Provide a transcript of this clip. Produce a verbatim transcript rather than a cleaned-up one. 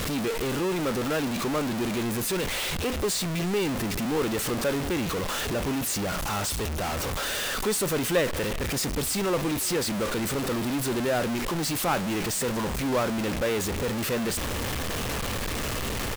errori madornali di comando e di organizzazione e possibilmente il timore di affrontare il pericolo, la polizia ha aspettato. Questo fa riflettere, perché se persino la polizia si blocca di fronte all'utilizzo delle armi, come si fa a dire che servono più armi nel paese per difendersi?